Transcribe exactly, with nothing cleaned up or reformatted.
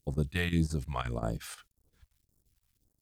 all the days of my life.